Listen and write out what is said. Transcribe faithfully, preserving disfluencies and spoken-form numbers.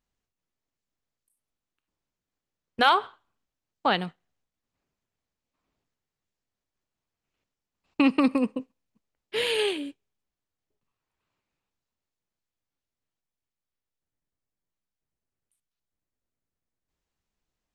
¿No? Bueno.